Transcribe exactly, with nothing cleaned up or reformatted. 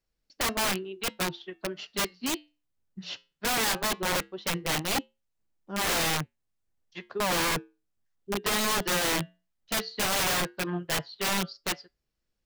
Avoir une idée parce que, comme je te dis, je veux avoir dans les prochaines années. Euh, du coup, euh, nous demande euh, quelle sera la recommandation,